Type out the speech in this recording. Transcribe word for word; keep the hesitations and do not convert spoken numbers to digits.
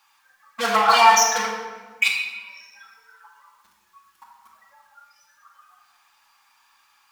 The boy asked.